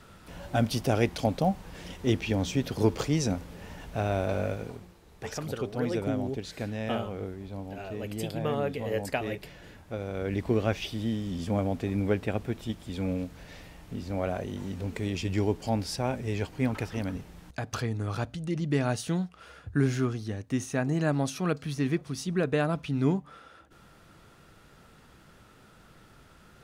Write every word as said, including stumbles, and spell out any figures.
Un petit arrêt de trente ans, et puis ensuite reprise. Euh, parce qu'entre-temps, really ils avaient cool, inventé le scanner, um, euh, ils ont inventé uh, like l'I R M, mug, ils ont inventé like... euh, l'échographie, ils ont inventé des nouvelles thérapeutiques, ils ont, ils ont, voilà, ils, donc j'ai dû reprendre ça et j'ai repris en quatrième année. Après une rapide délibération, le jury a décerné la mention la plus élevée possible à Bernard Pinault.